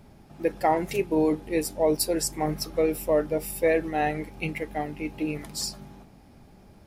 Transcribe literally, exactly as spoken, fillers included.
The County Board is also responsible for the Fermanagh inter-county teams.